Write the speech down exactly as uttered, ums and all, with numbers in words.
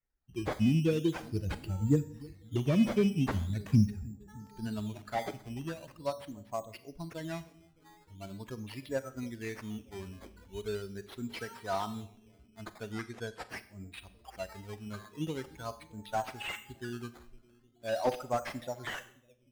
Desmundert für das Klavier, Legantrum in seiner Kindheit. Ich bin in einer musikalischen Familie aufgewachsen, mein Vater ist Opernsänger, meine Mutter Musiklehrerin gewesen und wurde mit fünf, sechs Jahren ans Klavier gesetzt und habe seitdem regelmäßig Unterricht gehabt, bin klassisch gebildet, äh, aufgewachsen, klassisch